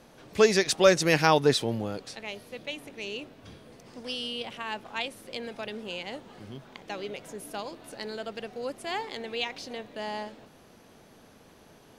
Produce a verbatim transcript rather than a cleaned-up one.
Please explain to me how this one works. Okay, so basically we have ice in the bottom here mm-hmm. that we mix with salt and a little bit of water, and the reaction of the